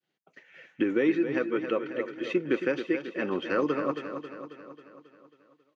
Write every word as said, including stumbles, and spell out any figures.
De wijzen hebben dat expliciet bevestigd in ons heldere advies.